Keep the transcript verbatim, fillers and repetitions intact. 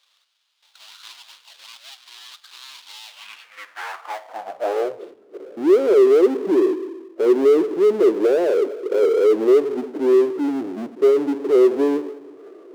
Yeah, I like it. I like him a lot. I, I love the character, he found the cover.